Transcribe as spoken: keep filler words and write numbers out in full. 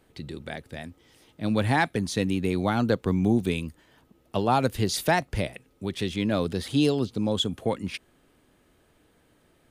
to do back then. And what happened, Cindy, they wound up removing a lot of his fat pad, which, as you know, the heel is the most important